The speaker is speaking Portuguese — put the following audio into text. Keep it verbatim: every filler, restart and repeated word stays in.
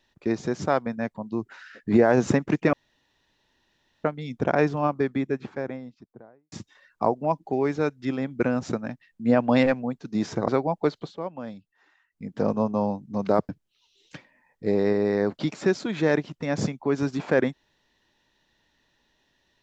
Porque você sabe, né? Quando viaja sempre tem para mim, traz uma bebida diferente, traz alguma coisa de lembrança, né? Minha mãe é muito disso, ela faz alguma coisa para sua mãe. Então não, não, não dá. É, o que que você sugere que tem assim coisas diferentes?